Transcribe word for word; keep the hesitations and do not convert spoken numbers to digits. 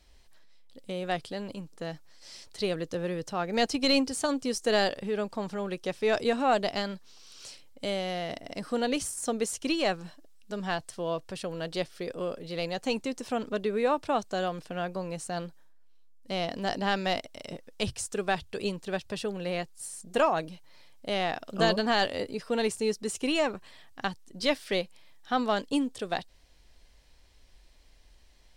Det är verkligen inte trevligt överhuvudtaget. Men jag tycker det är intressant just det där hur de kom från olika. För jag, jag hörde en, eh, en journalist som beskrev de här två personerna, Jeffrey och Ghislaine. Jag tänkte utifrån vad du och jag pratade om för några gånger sedan. Eh, det här med extrovert och introvert personlighetsdrag. Eh, där ja. Den här journalisten just beskrev att Jeffrey, han var en introvert.